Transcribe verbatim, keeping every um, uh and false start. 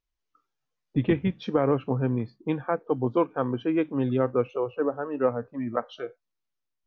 دیگه هیچی براش مهم نیست. این حتی بزرگ هم بشه یک میلیارد داشته باشه به همین راحتی میبخشه.